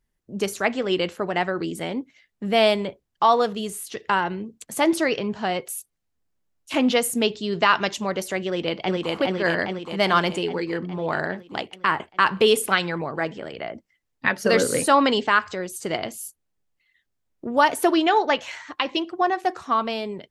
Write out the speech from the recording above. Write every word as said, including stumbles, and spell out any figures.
dysregulated for whatever reason, then all of these um, sensory inputs can just make you that much more dysregulated and quicker than on a day where you're more like at, at baseline, you're more regulated. Absolutely. So there's so many factors to this. What, so we know, like, I think one of the common